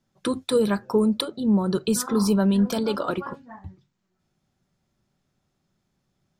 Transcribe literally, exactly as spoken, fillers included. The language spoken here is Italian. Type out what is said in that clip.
tutto il racconto in modo esclusivamente allegorico.